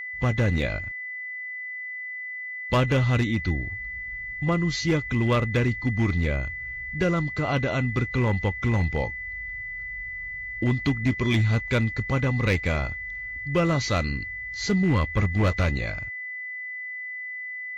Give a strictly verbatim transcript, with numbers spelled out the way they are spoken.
padanya. Pada hari itu, manusia keluar dari kuburnya dalam keadaan berkelompok-kelompok, untuk diperlihatkan kepada mereka balasan semua perbuatannya.